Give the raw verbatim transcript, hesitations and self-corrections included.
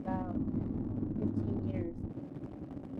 about fifteen years.